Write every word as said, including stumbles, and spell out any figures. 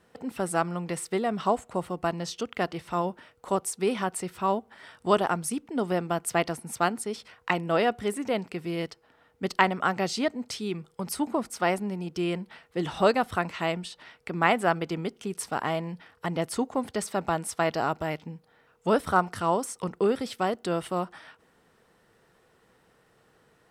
Versammlung des Wilhelm-Haufchor-Verbandes Stuttgart e V, kurz W H C V, wurde am siebten November zweitausendzwanzig ein neuer Präsident gewählt. Mit einem engagierten Team und zukunftsweisenden Ideen will Holger Frank Heimsch gemeinsam mit den Mitgliedsvereinen an der Zukunft des Verbands weiterarbeiten. Wolfram Kraus und Ulrich Walddörfer